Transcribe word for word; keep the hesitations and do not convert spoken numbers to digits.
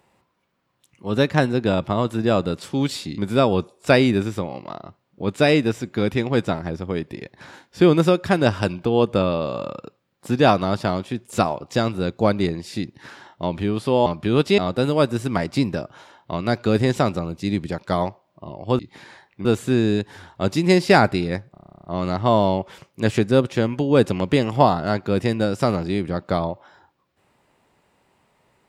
我在看这个盘后资料的初期，你们知道我在意的是什么吗？我在意的是隔天会涨还是会跌，所以我那时候看了很多的资料，然后想要去找这样子的关联性哦，比如说，比如说今天啊、哦，但是外资是买进的哦，那隔天上涨的几率比较高哦，或者或者是呃今天下跌哦，然后那选择权部位怎么变化，那隔天的上涨几率比较高。